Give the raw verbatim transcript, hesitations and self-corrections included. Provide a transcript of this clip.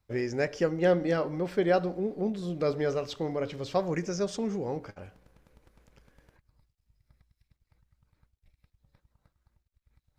vez, né? Que a minha, minha- o meu feriado, um, um dos- das minhas datas comemorativas favoritas é o São João, cara.